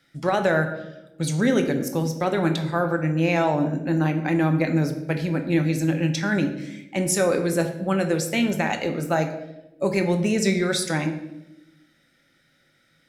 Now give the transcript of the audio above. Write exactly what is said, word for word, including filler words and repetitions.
brother was really good in school. His brother went to Harvard and Yale, and, and I, I know I'm getting those, but he went, you know, he's an, an attorney. And so it was a, one of those things that it was like, okay, well, these are your strengths.